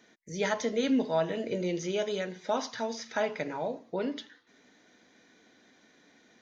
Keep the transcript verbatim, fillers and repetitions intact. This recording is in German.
Sie hatte Nebenrollen in den Serien "Forsthaus Falkenau" und